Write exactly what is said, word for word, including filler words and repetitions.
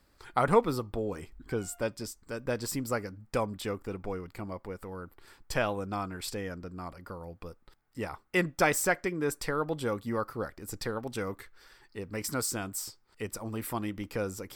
I would hope it's a boy, because that just that, that just seems like a dumb joke that a boy would come up with or tell and not understand, and not a girl. But yeah, in dissecting this terrible joke, you are correct. It's a terrible joke. It makes no sense. It's only funny because